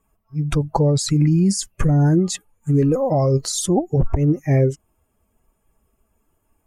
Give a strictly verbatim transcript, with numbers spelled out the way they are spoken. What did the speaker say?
The Gosselies branch will also open as